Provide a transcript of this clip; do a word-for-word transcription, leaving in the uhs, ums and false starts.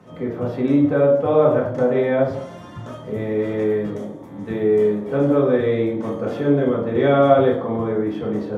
que facilita todas las tareas eh, de, tanto de importación de materiales como de visualización.